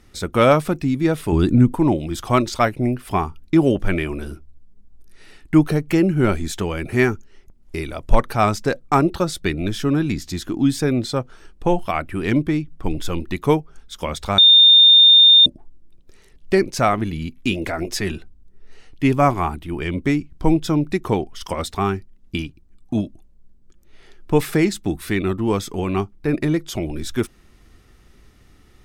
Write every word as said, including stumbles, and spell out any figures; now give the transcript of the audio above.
så gøre, fordi vi har fået en økonomisk håndsrækning fra Europanævnet. Du kan genhøre historien her, eller podcaste andre spændende journalistiske udsendelser på radio m b punktum d k skråstreg u. Den tager vi lige en gang til. Det var radio m b punktum d k skråstreg e u. På Facebook finder du os under den elektroniske